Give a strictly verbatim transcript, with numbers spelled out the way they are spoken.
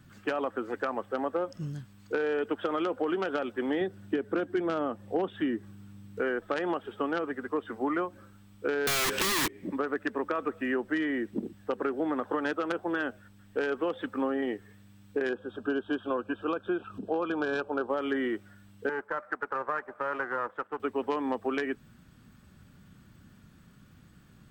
και άλλα θεσμικά μας θέματα. Ναι. Ε, το ξαναλέω, πολύ μεγάλη τιμή και πρέπει να όσοι ε, θα είμαστε στο νέο Διοικητικό Συμβούλιο ε, και βέβαια και οι προκάτοχοι οι οποίοι τα προηγούμενα χρόνια ήταν έχουν ε, δώσει πνοή ε, στις υπηρεσίες συνορικής φύλαξης. Όλοι με έχουν βάλει ε, κάποιο πετραδάκι, θα έλεγα, σε αυτό το οικοδόμημα που λέγεται